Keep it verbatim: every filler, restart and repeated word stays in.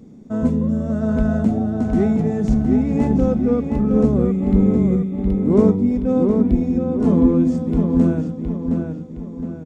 το πρωί, κόκκινο πίνω στην